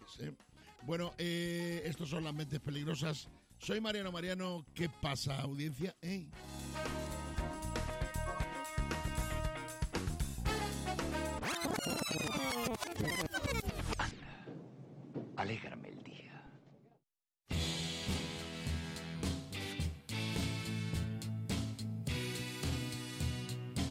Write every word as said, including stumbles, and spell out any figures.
¿Sí? Bueno, eh, estos son Las Mentes Peligrosas. Soy Mariano Mariano. ¿Qué pasa, audiencia? ¿Eh? Anda, alégrame el día.